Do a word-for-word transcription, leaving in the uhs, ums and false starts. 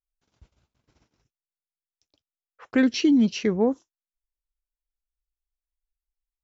включи ничего